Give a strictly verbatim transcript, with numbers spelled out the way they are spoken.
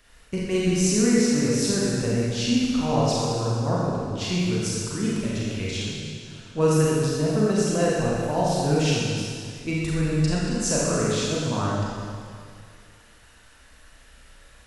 It may be seriously asserted that a chief cause for the remarkable achievements of Greek education was that it was never misled by false notions into an attempted separation of mind